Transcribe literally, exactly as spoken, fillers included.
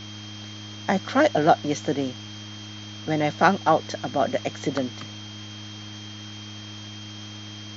I cried a lot yesterday when I found out about the accident.